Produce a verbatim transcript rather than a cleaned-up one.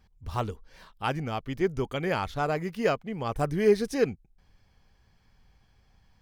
ভাল, আজ নাপিতের দোকানে আসার আগে কি আপনি মাথা ধুয়ে এসেছেন?